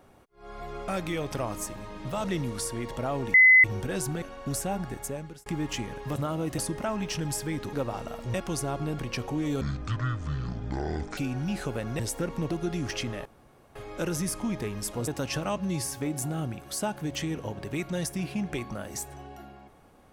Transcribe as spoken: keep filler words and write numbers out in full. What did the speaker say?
Dragi otroci, vabljeni v svet pravljic in brez meja vsak decembrski večer vaznavajte v pravličnem svetu Gavala. Nepozabne pričakujejo ki njihove nestrpno dogodivščine. Raziskujte in spoznajte čarobni svet z nami vsak večer ob devetnajstih in petnajst.